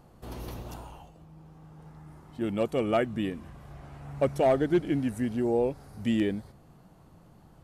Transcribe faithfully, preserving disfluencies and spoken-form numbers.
You're not a light being, a targeted individual being